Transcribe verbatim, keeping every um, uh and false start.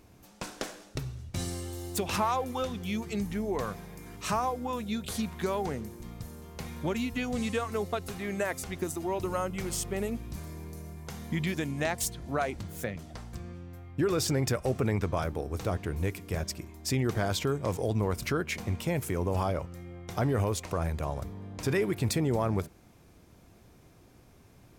So how will you endure? How will you keep going? What do you do when you don't know what to do next because the world around you is spinning? You do the next right thing. You're listening to Opening the Bible with Doctor Nick Gatzke, Senior Pastor of Old North Church in Canfield, Ohio. I'm your host, Brian Dolan. Today we continue on with